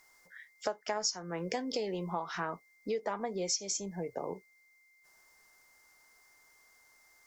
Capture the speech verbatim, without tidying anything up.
佛教陳榮根紀念學校要搭乜嘢車先去到？